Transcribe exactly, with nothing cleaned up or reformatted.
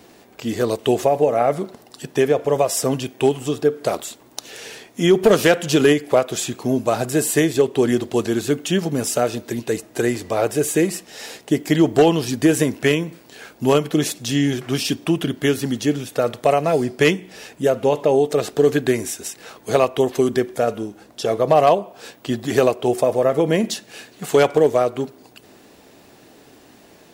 que relatou favorável e teve a aprovação de todos os deputados. E o projeto de lei quatrocentos e cinquenta e um barra dezesseis, de autoria do Poder Executivo, mensagem trinta e três barra dezesseis, que cria o bônus de desempenho no âmbito de, do Instituto de Pesos e Medidas do Estado do Paraná, o I P E M, e adota outras providências. O relator foi o deputado Tiago Amaral, que relatou favoravelmente, e foi aprovado